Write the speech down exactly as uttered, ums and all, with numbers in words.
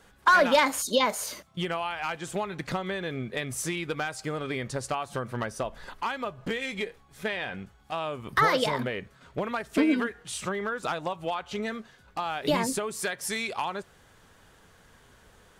Oh, and yes, I, yes. You know, I, I just wanted to come in and, and see the masculinity and testosterone for myself. I'm a big fan of Porcelain oh, yeah. Maid. One of my favorite mm-hmm. streamers. I love watching him. Uh, yeah. He's so sexy, honest.